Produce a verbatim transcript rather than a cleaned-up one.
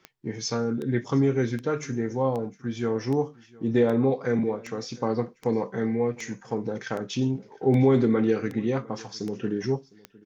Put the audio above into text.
Et ça, les premiers résultats, tu les vois en plusieurs jours, idéalement un mois. Tu vois, si par exemple pendant un mois, tu prends de la créatine, au moins de manière régulière, pas forcément tous les jours,